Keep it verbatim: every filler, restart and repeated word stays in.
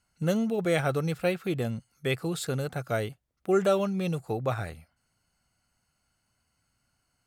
नों बबे हादरनिफ्राय फैदों बेखौ सोनो थाखाय पुल डाउन मेनुखौ बाहाय।